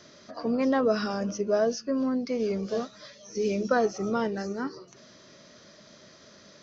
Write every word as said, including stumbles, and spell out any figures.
kumwe n'abahanzi bazwi mu ndirimbo zihimbaza Imana nka